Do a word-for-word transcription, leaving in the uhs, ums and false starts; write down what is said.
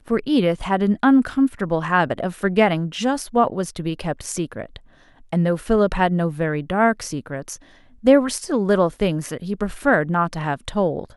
for Edith had an uncomfortable habit of forgetting just what was to be kept secret, and though Philip had no very dark secrets, there were still little things that he preferred not to have told.